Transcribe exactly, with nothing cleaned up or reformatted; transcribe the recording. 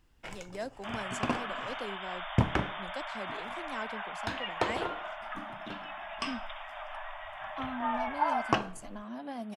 Dạng giới của mình sẽ thay đổi tùy vào những cái thời điểm khác nhau trong cuộc sống của bạn ấy. Ờ, bây giờ thì mình sẽ nói về những